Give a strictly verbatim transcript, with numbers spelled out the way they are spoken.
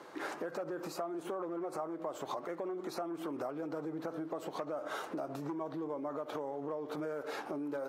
ერთადერთი სამინისტრო, რომელმაც არ მიპასუხა. ეკონომიკის სამინისტრომ ძალიან დადებითად მიპასუხა და დიდი მადლობა მაგათ, რომ უბრალოდ მე